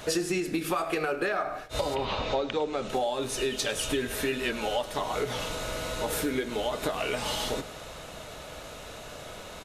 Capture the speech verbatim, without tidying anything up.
She's be fucking out there. Oh, although my balls itch, I still feel immortal. I feel immortal.